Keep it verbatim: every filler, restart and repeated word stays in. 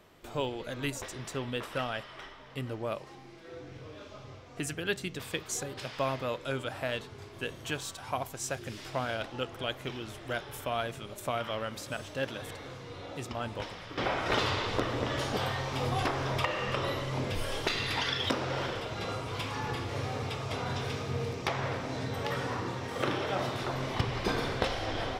pull at least until mid-thigh in the world. His ability to fixate a barbell overhead that just half a second prior looked like it was rep five of a five R M snatch deadlift is mind-boggling.